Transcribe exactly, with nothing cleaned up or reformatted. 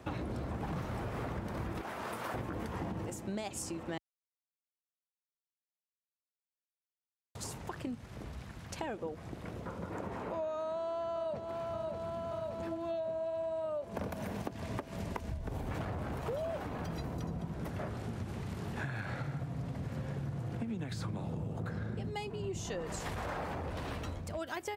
This mess you've made. It's fucking terrible. Whoa! Whoa! Maybe next time I'll walk. Yeah, maybe you should. Or I don't.